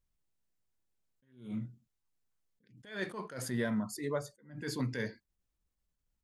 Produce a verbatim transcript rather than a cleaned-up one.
El, el té de coca se llama, sí, básicamente es un té.